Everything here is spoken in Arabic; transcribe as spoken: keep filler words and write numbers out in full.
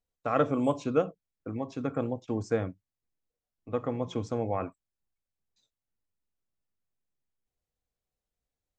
انت عارف الماتش ده؟ الماتش ده كان ماتش وسام. ده كان ماتش وسام ابو علي.